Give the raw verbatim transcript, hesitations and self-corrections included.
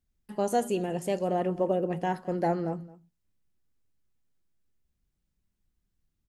cosas y me hacía acordar un poco lo que me estabas contando.